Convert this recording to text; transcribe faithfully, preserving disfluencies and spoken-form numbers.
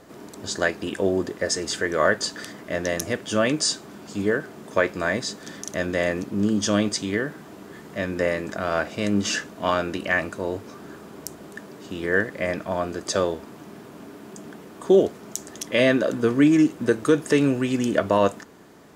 just like the old S A Spheriga Arts. And then hip joints here, quite nice. And then knee joints here, and then uh, hinge on the ankle here and on the toe. Cool. And the really the good thing really about